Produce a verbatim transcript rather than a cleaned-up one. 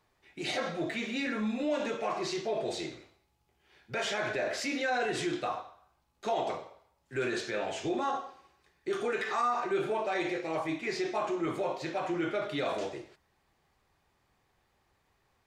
يحبوا qu'il y ait le moins de participants possible. باش هكذاك s'il y a un résultat contre leur espérance هما يقول لك ah le vote a été trafiqué, c'est pas tout le vote, c'est pas tout le peuple qui a voté.